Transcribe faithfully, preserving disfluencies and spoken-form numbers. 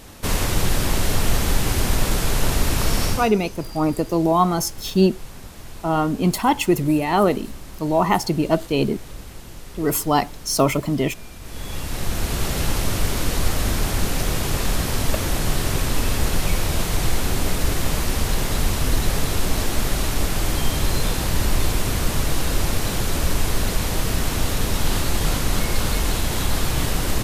I try to make the point that the law must keep um, in touch with reality. The law has to be updated to reflect social conditions.